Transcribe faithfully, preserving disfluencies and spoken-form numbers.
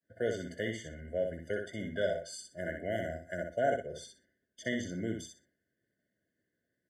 A presentation involving thirteen ducks, an iguana, and a platypus changed the mood.